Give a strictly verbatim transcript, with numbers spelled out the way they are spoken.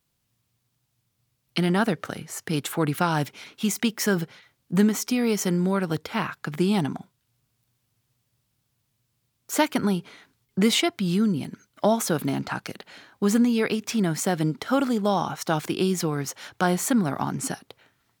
In another place, page forty-five, he speaks of the mysterious and mortal attack of the animal. Secondly, the ship Union, also of Nantucket, was in the year eighteen oh seven totally lost off the Azores by a similar onset.